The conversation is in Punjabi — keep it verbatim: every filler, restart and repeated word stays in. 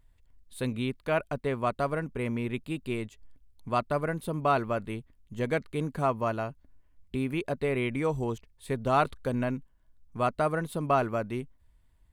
ਸੰਗੀਤਕਾਰ ਅਤੇ ਵਾਤਾਵਰਣ ਪ੍ਰੇਮੀ ਰਿਕੀ ਕੇਜ, ਵਾਤਾਵਰਣ ਸੰਭਾਲਵਾਦੀ ਜਗਤ ਕਿਨਖਾਬਵਾਲਾ, ਟੀਵੀ ਅਤੇ ਰੇਡੀਓ ਹੋਸਟ ਸਿਧਾਰਥ ਕੰਨਨ, ਵਾਤਾਵਰਣ ਸੰਭਾਲਵਾਦੀ